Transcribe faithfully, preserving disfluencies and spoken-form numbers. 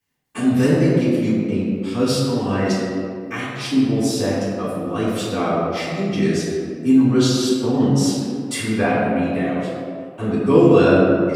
And then they give you a personalized, actionable set of lifestyle changes in response to that readout. And the goal there is